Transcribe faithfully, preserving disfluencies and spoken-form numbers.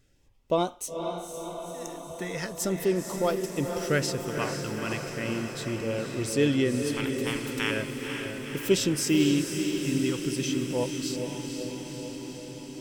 But they had something quite impressive about them when it came to their resilience, when it came to their efficiency in the opposition box.